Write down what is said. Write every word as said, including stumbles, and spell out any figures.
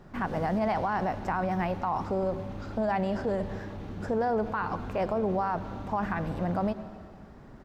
ถามไปแล้วเนี่ยแหละว่าแบบจะเอายังไงต่อคือคืออันนี้คือคือเลิกหรือเปล่าแกก็รู้ว่าพอถามอย่างนี้มันก็ไม่